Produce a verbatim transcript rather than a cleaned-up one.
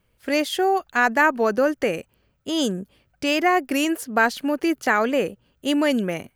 ᱯᱷᱨᱮᱥᱷᱳ ᱟᱫᱟ ᱵᱚᱫᱚᱞ ᱛᱮ ᱤᱧ ᱴᱮᱨᱟ ᱜᱨᱤᱱᱥ ᱵᱟᱥᱢᱚᱛᱤ ᱪᱟᱣᱞᱮ ᱤᱢᱟᱹᱧ ᱢᱮ ᱾